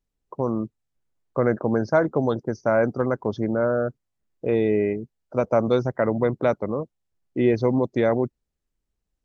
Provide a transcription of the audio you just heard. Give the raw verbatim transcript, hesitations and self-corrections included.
con, con el comensal, como el que está dentro de la cocina eh, tratando de sacar un buen plato, ¿no? Y eso motiva mucho